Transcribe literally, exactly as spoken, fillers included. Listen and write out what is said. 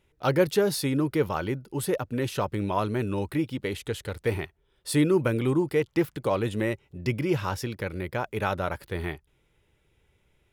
اگرچہ سینو کے والد اسے اپنے شاپنگ مال میں نوکری کی پیشکش کرتے ہیں، سینو بنگلورو کے ٹفٹ کالج میں ڈگری حاصل کرنے کا ارادہ رکھتے ہیں۔